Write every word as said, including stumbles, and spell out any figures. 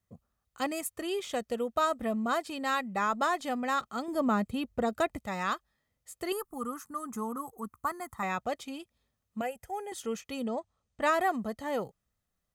અને સ્ત્રી શતરૂપા બ્રહ્માજીના ડાબા જમણા અંગમાંથી પ્રકટ થયાં સ્ત્રી પુરુષનું જોડું ઉત્પન્ન થયા પછી મૈથુન સૃષ્ટિનો પ્રારંભ થયો.